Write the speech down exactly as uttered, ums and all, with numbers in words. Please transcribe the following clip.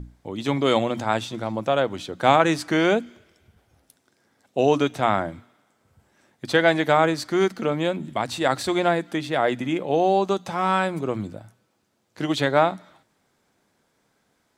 어, 이 정도 영어는 다 하시니까 한번 따라해 보시죠. God is good all the time. 제가 이제 God is good 그러면 마치 약속이나 했듯이 아이들이 all the time 그럽니다. 그리고 제가